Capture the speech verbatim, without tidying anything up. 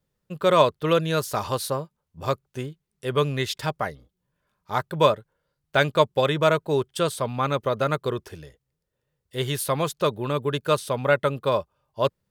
ଙ୍କର ଅତୁଳନୀୟ ସାହସ, ଭକ୍ତି ଏବଂ ନିଷ୍ଠା ପାଇଁ ଆକବର ତାଙ୍କ ପରିବାରକୁ ଉଚ୍ଚ ସମ୍ମାନ ପ୍ରଦାନ କରୁଥିଲେ; ଏହି ସମସ୍ତ ଗୁଣଗୁଡ଼ିକ ସମ୍ରାଟଙ୍କ ଅ